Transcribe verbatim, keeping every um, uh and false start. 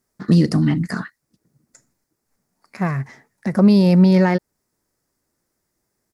มาอยู่ตรงนั้นก่อนค่ะแต่ก็มีมีราย